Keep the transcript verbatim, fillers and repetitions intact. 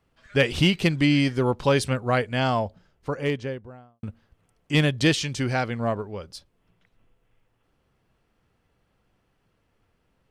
that he can be the replacement right now for A J. Brown in addition to having Robert Woods?